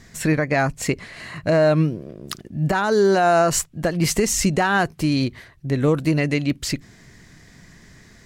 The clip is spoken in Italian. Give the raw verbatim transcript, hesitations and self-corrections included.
nostri ragazzi. Um, dal, dagli stessi dati dell'ordine degli psicologi